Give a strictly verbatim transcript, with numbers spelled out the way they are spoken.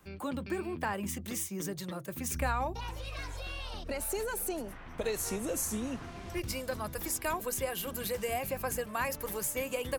Quando perguntarem se precisa de nota fiscal... Precisa sim! Precisa sim! Pedindo a nota fiscal, você ajuda o G D F a fazer mais por você e ainda